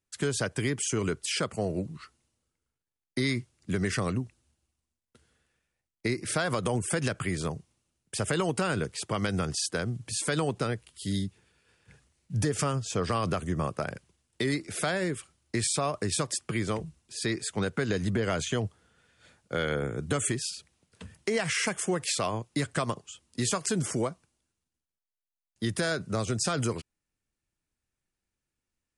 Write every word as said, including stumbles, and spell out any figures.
que ça tripe sur le petit chaperon rouge et le méchant loup. Et Fèvre a donc fait de la prison. Puis ça fait longtemps là, qu'il se promène dans le système, puis ça fait longtemps qu'il défend ce genre d'argumentaire. Et Fèvre est, sort, est sorti de prison, c'est ce qu'on appelle la libération euh, d'office. Et à chaque fois qu'il sort, il recommence. Il est sorti une fois, il était dans une salle d'urgence.